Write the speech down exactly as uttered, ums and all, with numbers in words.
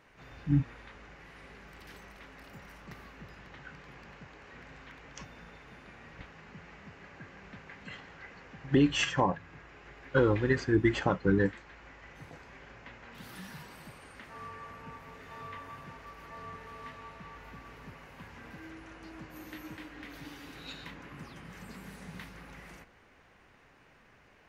Hmm.บิ๊กช็อตเออไม่ได้ซื้อบิ๊กช็อตเลยเลย